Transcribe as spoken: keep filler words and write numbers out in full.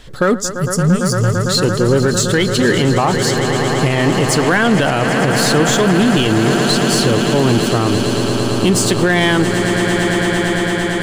Protein, so delivered straight to your inbox, and it's a roundup of social media news, so pulling from Instagram,